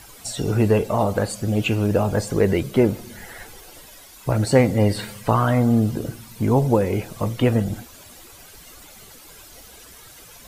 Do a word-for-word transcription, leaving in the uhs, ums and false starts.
to who they are. That's the nature of who they are. That's the way they give. What I'm saying is, find your way of giving.